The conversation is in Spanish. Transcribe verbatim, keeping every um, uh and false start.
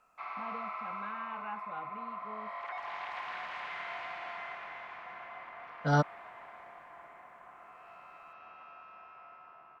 varias chamarras o abrigos. Ah,